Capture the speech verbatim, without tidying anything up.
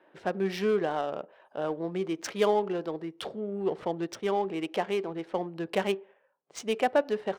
Le fameux jeu là, heu, où on met des triangles dans des trous en forme de triangle et des carrés dans des formes de carrés. S'il est capable de faire